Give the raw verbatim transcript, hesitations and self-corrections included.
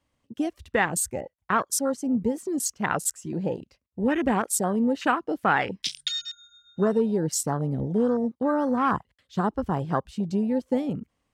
Gift Basket, outsourcing business tasks you hate. What about selling with Shopify? Whether you're selling a little or a lot, Shopify helps you do your thing.